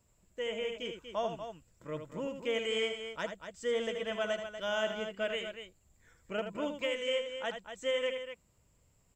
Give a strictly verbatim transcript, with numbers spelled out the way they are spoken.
हैं कि हम प्रभु के लिए अच्छे लगने वाला कार्य करें, प्रभु के लिए अच्छे